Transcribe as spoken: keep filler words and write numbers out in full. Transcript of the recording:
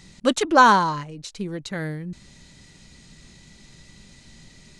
"Much obliged," he returned.